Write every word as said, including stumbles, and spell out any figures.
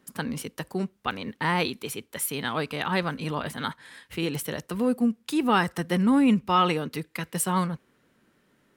niin sitten kumppanin äiti sitten siinä oikein aivan iloisena fiilistelee, että voi kun kiva, että te noin paljon tykkäätte saunat